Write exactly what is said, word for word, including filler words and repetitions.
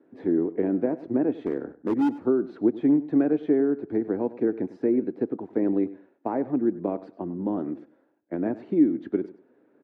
to, and that's Medi-Share. Maybe you've heard switching to Medi-Share to pay for healthcare can save the typical family five hundred bucks a month, and that's huge, but it's